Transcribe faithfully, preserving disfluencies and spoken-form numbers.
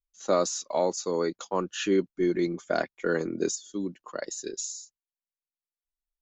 thus also a contributing factor in this food crisis.